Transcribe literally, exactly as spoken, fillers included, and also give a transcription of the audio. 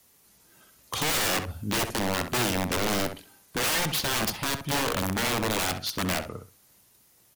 Club, Nathan Rabin, believed, "The age sounds happier and more relaxed than ever."